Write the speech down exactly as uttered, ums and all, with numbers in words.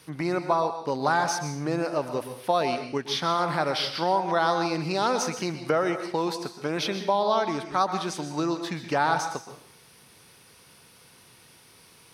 being about the last minute of the fight, where Chan had a strong rally, and he honestly came very close to finishing Ballard. He was probably just a little too gassed to